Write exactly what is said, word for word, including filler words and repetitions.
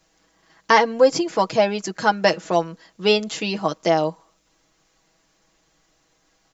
I am waiting for Carrie to come back from Raintr Hotel